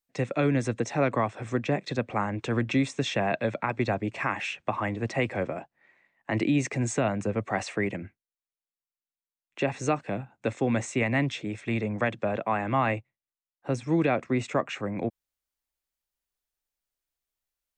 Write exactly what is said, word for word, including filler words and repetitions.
If owners of the Telegraph have rejected a plan to reduce the share of Abu Dhabi cash behind the takeover and ease concerns over press freedom. Jeff Zucker, the former C N N chief leading Redbird I M I, has ruled out restructuring or